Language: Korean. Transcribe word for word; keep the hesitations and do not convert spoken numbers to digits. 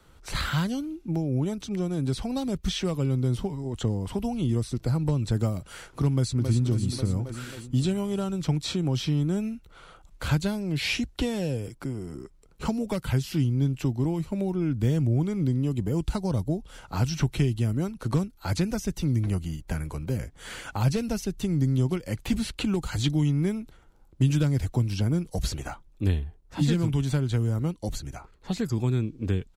사 년, 뭐 오 년쯤 전에 이제 성남에프씨와 관련된 소, 저, 소동이 일었을 때 한번 제가 그런 말씀을 드린 적이 있어요. 말씀, 말씀, 말씀. 이재명이라는 정치 머신은 가장 쉽게 그, 혐오가 갈 수 있는 쪽으로 혐오를 내모는 능력이 매우 탁월하고 아주 좋게 얘기하면 그건 아젠다 세팅 능력이 있다는 건데 아젠다 세팅 능력을 액티브 스킬로 가지고 있는 민주당의 대권 주자는 없습니다. 네. 이재명 그, 도지사를 제외하면 없습니다. 사실 그거는 근데